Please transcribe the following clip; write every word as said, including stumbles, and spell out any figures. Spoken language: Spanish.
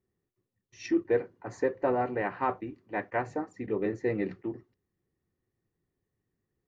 Shooter acepta darle a Happy la casa si lo vence en el tour.